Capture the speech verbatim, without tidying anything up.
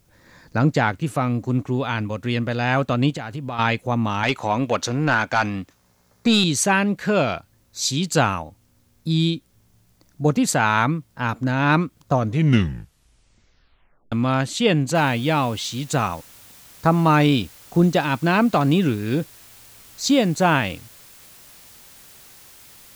หลังจากที่ฟังคุณครูอ่านบทเรียนไปแล้วตอนนี้จะอธิบายความหมายของบทสนทนากัน第三课洗澡一บทที่สามอาบน้ำตอนที่หนึ่ง怎么现在要洗澡ทำไมคุณจะอาบน้ำตอนนี้หรือ现在